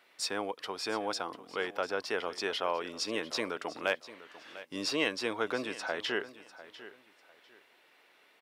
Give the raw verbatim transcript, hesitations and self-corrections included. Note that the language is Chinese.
先我首先我想为大家介绍介绍隐形眼镜的种类。隐形眼镜会根据材质